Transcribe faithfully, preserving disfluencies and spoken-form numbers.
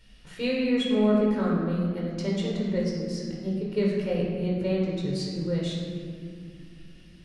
A few years more of economy and attention to business, and he could give Kate the advantages he wished.